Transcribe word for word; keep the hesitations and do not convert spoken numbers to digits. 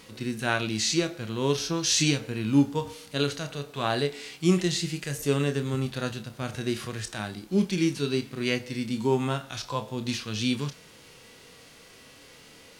utilizzarli sia per l'orso sia per il lupo e allo stato attuale intensificazione del monitoraggio da parte dei forestali, utilizzo dei proiettili di gomma a scopo dissuasivo,